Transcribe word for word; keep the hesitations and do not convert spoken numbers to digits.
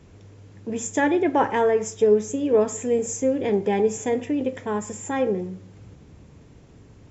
we studied about Alex Josey Rosaline Soon and Denis Santry in the class assignment